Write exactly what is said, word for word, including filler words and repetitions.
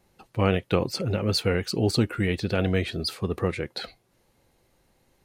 Bionic Dots and Atmospherics also created animations for the project.